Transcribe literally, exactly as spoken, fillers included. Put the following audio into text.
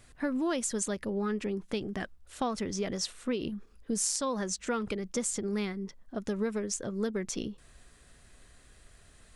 Her voice was like a wandering thing that falters yet is free, whose soul has drunk in a distant land of the rivers of liberty.